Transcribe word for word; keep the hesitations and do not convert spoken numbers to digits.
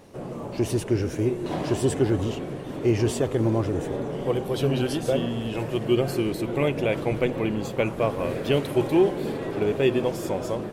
Je sais ce que je fais, je sais ce que je dis et je sais à quel moment je le fais. Pour les prochaines municipales, si Jean-Claude Gaudin se, se plaint que la campagne pour les municipales part bien trop tôt, vous ne l'avez pas aidé dans ce sens, hein.